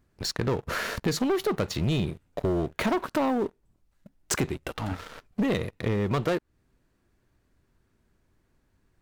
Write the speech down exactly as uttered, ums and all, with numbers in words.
ですけど、で、その人たちに、こう、キャラクターをつけていったと。はい、で、えー、まあ、だい